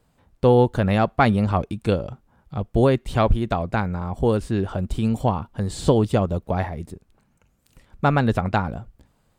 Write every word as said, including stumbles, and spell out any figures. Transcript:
都可能要扮演好一个呃不会调皮捣蛋啊，或者是很听话很受教的乖孩子。慢慢的长大了，